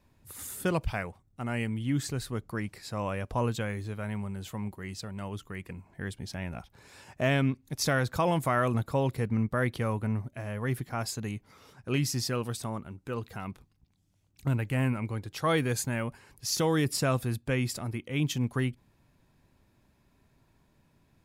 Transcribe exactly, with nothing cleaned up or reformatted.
Philippou, and I am useless with Greek, so I apologise if anyone is from Greece or knows Greek and hears me saying that. Um, it stars Colin Farrell, Nicole Kidman, Barry Keoghan, uh, Rafe Cassidy, Alicia Silverstone and Bill Camp. And again, I'm going to try this now. The story itself is based on the ancient Greek